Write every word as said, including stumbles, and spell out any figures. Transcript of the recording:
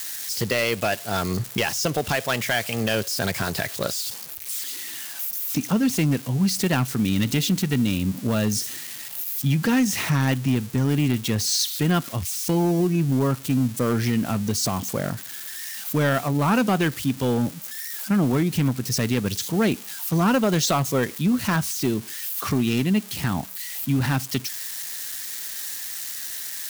today, but um, yeah, simple pipeline tracking, notes, and a contact list. The other thing that always stood out for me, in addition to the name, was you guys had the ability to just spin up a fully working version of the software, where a lot of other people, I don't know where you came up with this idea, but it's great. A lot of other software, you have to create an account. You have to